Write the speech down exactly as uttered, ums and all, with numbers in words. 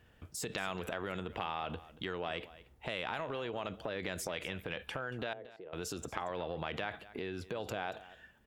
sit down with everyone in the pod, you're like, hey, I don't really want to play against like infinite turn decks. You know, this is the power level my deck is built at.